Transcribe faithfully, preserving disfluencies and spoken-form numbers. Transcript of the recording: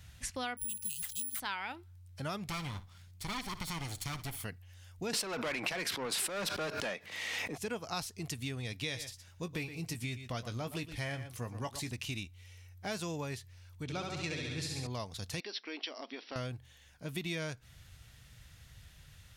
Explorer Podcast. I'm Sarah. And I'm Daniel. Today's episode is a tad different. We're celebrating Cat Explorer's first birthday. Instead of us interviewing a guest, we're being interviewed by the lovely Pam from Roxy the Kitty. As always, we'd love to hear that you're listening along, so take a screenshot of your phone, a video,